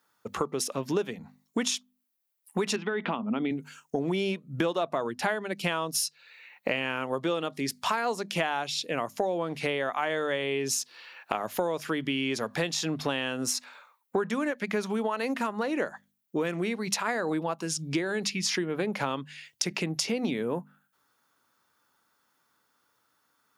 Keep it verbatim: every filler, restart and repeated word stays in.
the purpose of living, which, which is very common. I mean, when we build up our retirement accounts and we're building up these piles of cash in our four oh one k, our I R As, our four oh three Bs, our pension plans, we're doing it because we want income later. When we retire, we want this guaranteed stream of income to continue